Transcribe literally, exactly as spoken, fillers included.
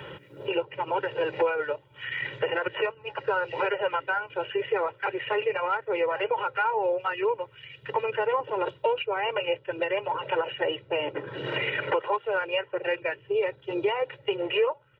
y los clamores del pueblo. Desde la prisión mixta de mujeres de Matanzas, Cicia, Abascal, Isaili y Navarro llevaremos a cabo un ayuno que comenzaremos a las ocho a eme y extenderemos hasta las seis pe eme. Por José Daniel Ferrer García, quien ya extinguió